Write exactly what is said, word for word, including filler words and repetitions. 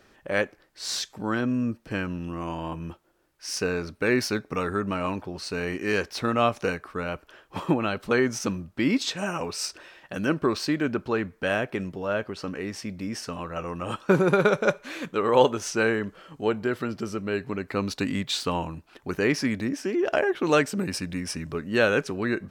At Scrimpimrom says, basic, but I heard my uncle say, eh, turn off that crap when I played some Beach House and then proceeded to play Back in Black or some A C D song, I don't know. They were all the same. What difference does it make when it comes to each song? With A C D C, I actually like some A C D C, but yeah, that's weird.